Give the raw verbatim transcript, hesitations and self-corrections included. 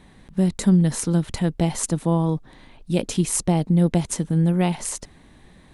Vertumnus loved her best of all, yet he spared no better than the rest.